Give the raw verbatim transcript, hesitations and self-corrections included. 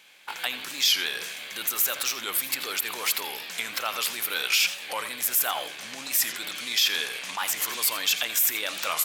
Em Peniche, de dezassete de julho a vinte e dois de agosto. Entradas livres. Organização Município de Peniche. Mais informações em c m